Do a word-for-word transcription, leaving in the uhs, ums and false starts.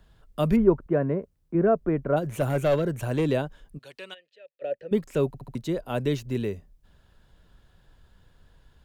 अभियोक्त्याने Ierapetra जहाजावर झालेल्या घटनांच्या प्राथमिक चौकशीचे आदेश दिले.